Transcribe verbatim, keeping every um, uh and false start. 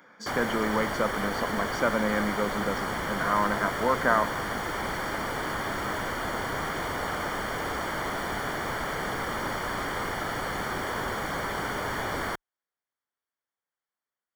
schedule, he wakes up and there's something like seven A M he goes and does an hour and a half workout.